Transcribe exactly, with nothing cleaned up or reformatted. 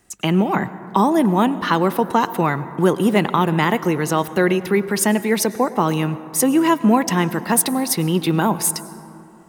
and more. All in one powerful platform. We'll even automatically resolve thirty-three percent of your support volume, so you have more time for customers who need you most.